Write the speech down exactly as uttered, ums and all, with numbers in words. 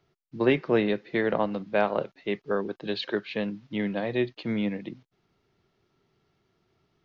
Blakely appeared on the ballot paper with the description "United Community".